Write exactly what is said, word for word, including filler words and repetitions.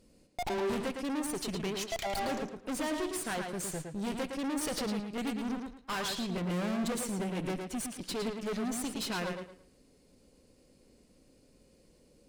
Yedekleme seçili beş. Özellik sayfası. Yedekleme seçenekleri grup arşivleme öncesinde hedef disk içeriklerini sil işaret.